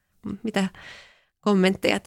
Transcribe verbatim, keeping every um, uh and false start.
mitä kommentteja